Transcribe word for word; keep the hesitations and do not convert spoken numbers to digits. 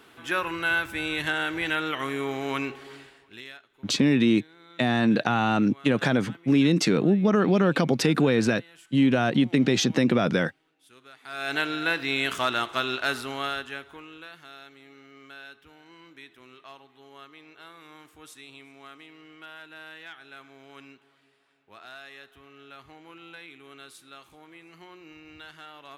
جرنا فيها من العيون. Opportunity and um, you know, kind of lean into it. What are what are a couple takeaways that you'd uh, you'd think they should think about there? سبحان الذي خلق الأزواج كلها مما تنبت الأرض ومن أنفسهم ومما لا يعلمون وآية لهم الليل نسلخ منه النهار